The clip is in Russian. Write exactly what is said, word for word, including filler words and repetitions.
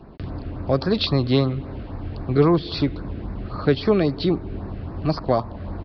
Отличный день. Грузчик. Хочу найти Москва.